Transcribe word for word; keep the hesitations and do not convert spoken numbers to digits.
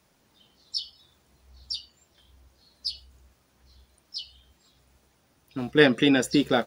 Îmi plen plină sticla